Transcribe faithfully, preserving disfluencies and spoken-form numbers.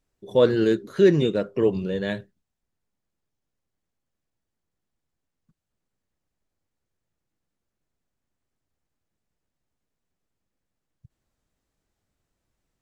คนหรือขึ้นอยู่กับกลุ่มเลยนะ